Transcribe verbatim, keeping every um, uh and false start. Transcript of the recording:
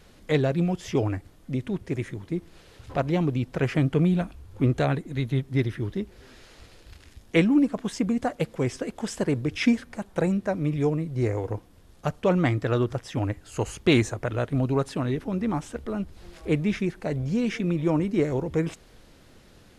è la rimozione di tutti i rifiuti, parliamo di trecentomila quintali di rifiuti, e l'unica possibilità è questa e costerebbe circa trenta milioni di euro. Attualmente la dotazione sospesa per la rimodulazione dei fondi Masterplan è di circa dieci milioni di euro per il